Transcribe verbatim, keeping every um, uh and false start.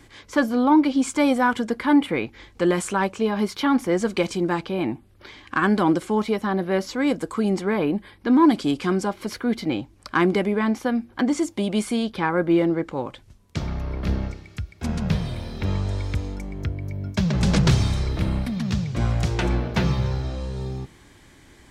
Says the longer he stays out of the country, the less likely are his chances of getting back in. And on the fortieth anniversary of the Queen's reign, the monarchy comes up for scrutiny. I'm Debbie Ransom, and this is B B C Caribbean Report.